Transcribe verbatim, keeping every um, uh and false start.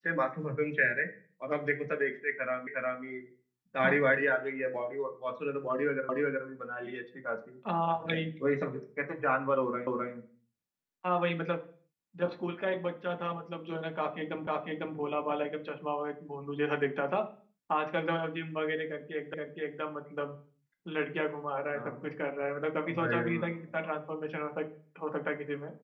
से माथे भसम चेहरे और अब देखो सब एक से खराबी खराबी दाढ़ी वाड़ी आ गई है, बॉडी बहुत से ज्यादा बॉडी वगैरह बॉडी वगैरह भी बना ली है अच्छी खासी। हाँ वही वही सब कैसे जानवर हो रहे हैं हो रहे हैं। हाँ वही मतलब जब स्कूल का एक बच्चा था मतलब जो है ना काफी एकदम काफी एकदम भोला भाला एकदम चश्मा वगैरह भोंदू जैसा दिखता था, आजकल तो मतलब जिम वगैरह करके एकदम करके एकदम मतलब लड़कियां घुमा रहा है, सब हाँ कुछ कर रहा है। मतलब कभी सोचा भी नहीं था वही कि इतना ट्रांसफॉर्मेशन हो सक हो सकता है किसी में।